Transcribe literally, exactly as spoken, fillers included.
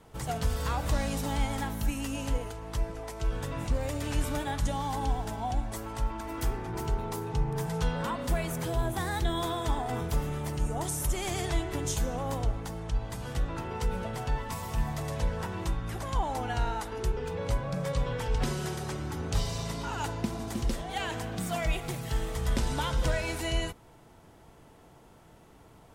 So I'll praise when I feel it, praise when I don't. I'll praise cause I know you're still in control. Come on, uh, uh yeah, sorry. My praise is